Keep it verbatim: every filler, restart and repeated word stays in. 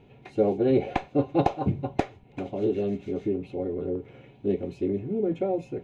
So, but anyway, I'll hit it then, you know, feed them soy or whatever. Then they come see me. Oh, my child's sick.